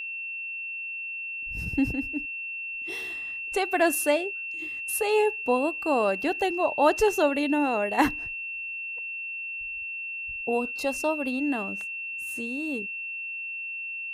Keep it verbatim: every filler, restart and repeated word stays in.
Che, pero seis, seis es poco. Yo tengo ocho sobrinos ahora. Ocho sobrinos. Sí.